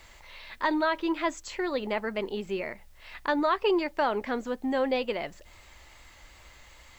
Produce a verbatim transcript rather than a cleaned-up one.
Unlocking has truly never been easier. Unlocking your phone comes with no negatives.